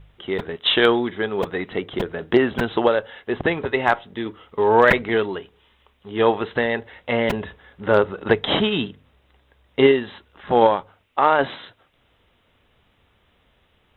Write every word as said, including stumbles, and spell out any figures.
care of their children, whether they take care of their business or whatever. There's things that they have to do regularly. You understand? And the the key is for us